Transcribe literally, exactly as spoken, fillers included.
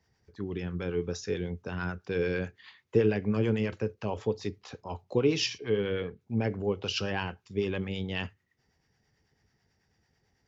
úriemberről beszélünk, tehát ö, tényleg nagyon értette a focit akkor is, ö, meg volt a saját véleménye